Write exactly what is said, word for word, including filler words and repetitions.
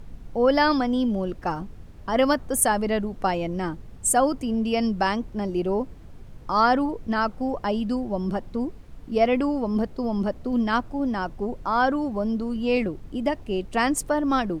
ಓಲಾ ಮನಿ ಮೂಲ್ಕ ಅರವತ್ತು ಸಾವಿರ ರೂಪಾಯನ್ನ ಸೌಥ್ ಇಂಡಿಯನ್ ಬ್ಯಾಂಕ್ ನಲ್ಲಿರೋ ಆರು ನಾಲ್ಕು ಐದು ಒಂಬತ್ತು ಎರಡು ಒಂಬತ್ತು ಒಂಬತ್ತು ನಾಲ್ಕು ನಾಲ್ಕು ಆರು ಒಂದು ಏಳು ಇದಕ್ಕೆ ಟ್ರಾನ್ಸ್‌ಫ಼ರ್ ಮಾಡು.